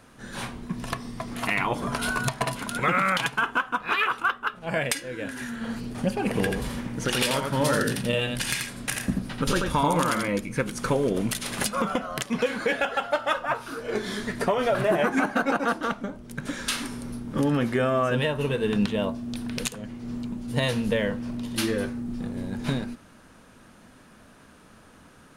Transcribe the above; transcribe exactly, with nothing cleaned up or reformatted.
Ow. Alright, there we go. That's pretty cool. It's like a rock hard. Yeah. It's like Palmer I make, except it's cold. Coming up next. Oh my god. So we have a little bit that didn't gel. Right there. And there. Yeah. Uh-huh.